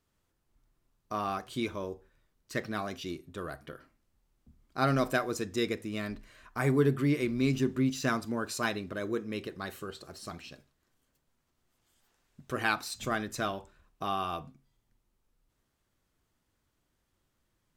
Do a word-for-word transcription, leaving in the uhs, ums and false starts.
uh, Keyhoe Technology Director. I don't know if that was a dig at the end. I would agree a major breach sounds more exciting, but I wouldn't make it my first assumption. Perhaps trying to tell uh,